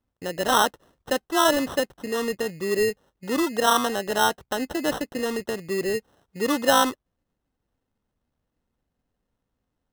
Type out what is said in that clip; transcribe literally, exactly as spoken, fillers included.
नगरात् चत्वारिंशत् किलोमीटर् दूरे, गुरुग्रामनगरात् पञ्चदश किलोमीटर् दूरे, गुरुग्राम